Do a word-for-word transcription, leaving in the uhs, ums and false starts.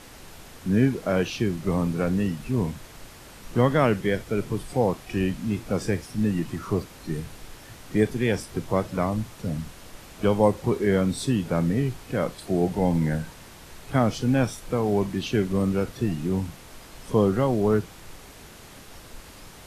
Nu är tjugohundranio. Jag arbetade på ett fartyg nittonhundrasextionio till sjuttio. Det reste på Atlanten. Jag var på ön Sydamerika två gånger. Kanske nästa år blir tjugohundratio. Förra året